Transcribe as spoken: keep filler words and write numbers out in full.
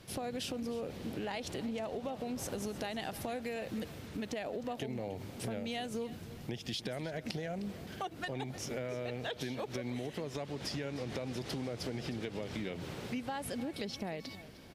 Folge schon so leicht in die Eroberungs-, also deine Erfolge mit, mit der Eroberung genau, von ja. mir so... Nicht die Sterne erklären und, und äh, den, den Motor sabotieren und dann so tun, als wenn ich ihn repariere. Wie war es in Wirklichkeit?